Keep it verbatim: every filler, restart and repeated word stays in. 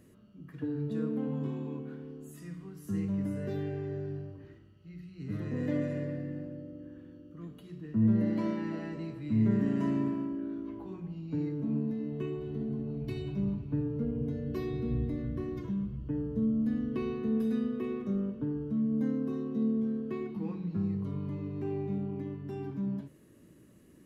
Grande amor, se você quiser e vier pro que der e vier comigo,